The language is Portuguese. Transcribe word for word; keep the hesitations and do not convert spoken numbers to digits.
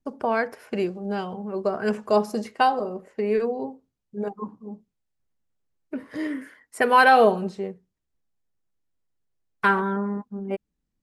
Suporto frio. Não, eu, go- eu gosto de calor. Frio, não. Você mora onde? Ah,